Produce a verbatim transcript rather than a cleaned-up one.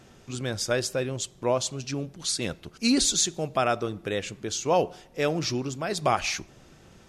Os mensais estariam próximos de um por cento. Isso, se comparado ao empréstimo pessoal, é um juros mais baixo.